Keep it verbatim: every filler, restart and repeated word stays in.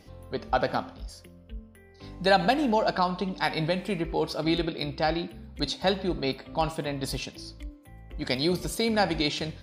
with other companies. There are many more accounting and inventory reports available in Tally which help you make confident decisions. You can use the same navigation